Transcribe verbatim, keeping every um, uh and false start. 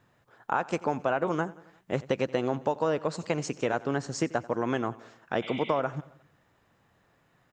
a que comprar una este, que tenga un poco de cosas que ni siquiera tú necesitas, por lo menos. Hay computadoras